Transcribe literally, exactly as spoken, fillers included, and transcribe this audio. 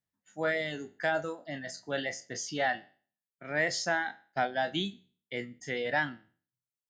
Fue educado en la Escuela Especial Reza Pahlaví en Teherán.